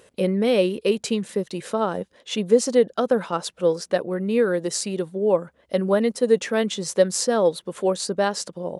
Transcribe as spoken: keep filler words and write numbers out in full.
In May eighteen fifty-five, she visited other hospitals that were nearer the seat of war and went into the trenches themselves before Sebastopol.